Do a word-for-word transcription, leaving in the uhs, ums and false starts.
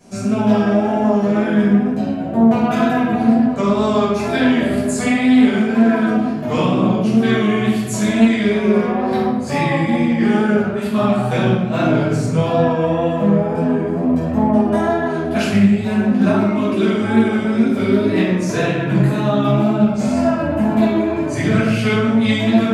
Alles neu. Da spielen Lamm und Löwe im selben Gras. Sie löschen ihre